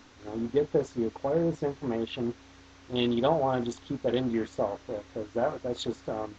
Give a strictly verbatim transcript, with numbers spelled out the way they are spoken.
You know, you get this, you acquire this information, and you don't want to just keep that into yourself, because that, that's just um,